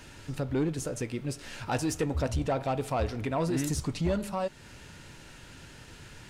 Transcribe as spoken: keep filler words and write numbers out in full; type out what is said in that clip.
verblödet ist als Ergebnis. Also ist Demokratie da gerade falsch. Und genauso mhm. ist Diskutieren falsch.